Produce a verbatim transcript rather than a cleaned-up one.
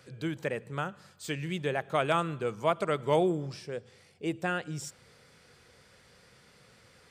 deux traitements, celui de la colonne de votre gauche étant ici.